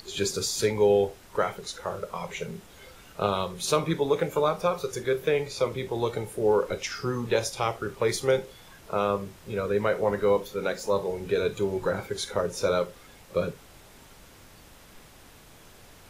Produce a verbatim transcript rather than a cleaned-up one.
It's just a single graphics card option. Um, some people looking for laptops, that's a good thing. Some people looking for a true desktop replacement, um, you know, they might want to go up to the next level and get a dual graphics card setup. But